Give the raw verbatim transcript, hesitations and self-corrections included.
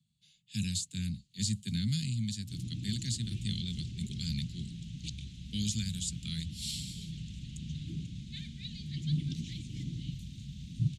hädästään. Ja sitten nämä ihmiset, jotka pelkäsivät ja olivat niin kuin vähän niin kuin pois lähdössä tai